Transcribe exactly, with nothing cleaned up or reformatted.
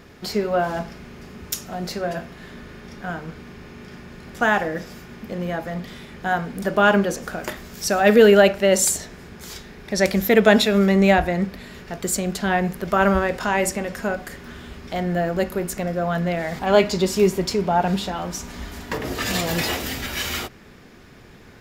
to uh, onto a um, platter in the oven, um, the bottom doesn't cook. So I really like this because I can fit a bunch of them in the oven at the same time. The bottom of my pie is going to cook and the liquid's going to go on there. I like to just use the two bottom shelves. And